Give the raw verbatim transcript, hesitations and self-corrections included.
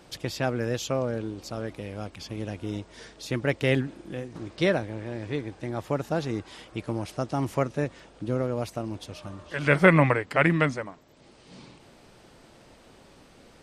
Es que se hable de eso, él sabe que va a seguir aquí siempre que él eh, quiera, que, que, que tenga fuerzas y, y como está tan fuerte, yo creo que va a estar muchos años. El tercer nombre, Karim Benzema.